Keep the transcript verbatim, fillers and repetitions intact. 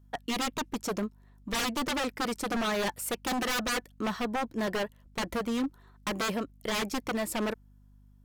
ഇരട്ടിപ്പിച്ചതും വൈദ്യുതവൽക്കരിച്ചതുമായ സെക്കന്ദരാബാദ് മഹബൂബ് നഗർ പദ്ധതിയും അദ്ദേഹം രാജ്യത്തിന് സമർപ്പിച്ചു.